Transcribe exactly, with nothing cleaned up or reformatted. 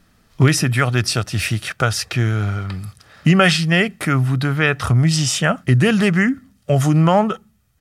Oui, c'est dur d'être scientifique parce que euh, imaginez que vous devez être musicien et dès le début, on vous demande